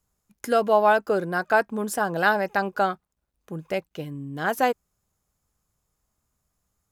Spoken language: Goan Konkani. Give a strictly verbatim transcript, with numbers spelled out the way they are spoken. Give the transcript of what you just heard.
इतलो बोवाळ करनाकात म्हूण सांगलां हांवें तांकां, पूण ते केन्नाच आयकनात.